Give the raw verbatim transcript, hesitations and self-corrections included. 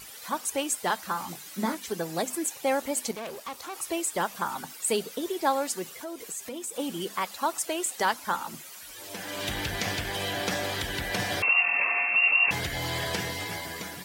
Talkspace dot com. Match with a licensed therapist today at Talkspace dot com. Save eighty dollars with code space eighty at Talkspace dot com.